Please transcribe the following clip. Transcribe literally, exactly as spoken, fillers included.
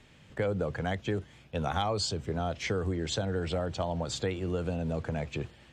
Code. They'll connect you in the House. If you're not sure who your senators are, tell them what state you live in, and they'll connect you